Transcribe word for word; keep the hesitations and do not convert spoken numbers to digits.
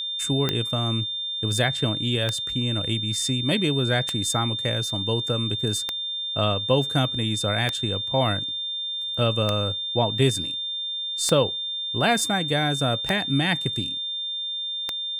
sure if um it was actually on E S P N or A B C. Maybe it was actually simulcast on both of them, because uh, both companies are actually a part of uh, Walt Disney. So last night, guys, uh, Pat McAfee